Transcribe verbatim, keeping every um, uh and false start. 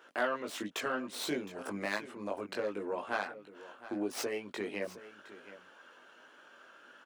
Aramis returned soon with a man from the Hotel de Rohan, who was saying to him,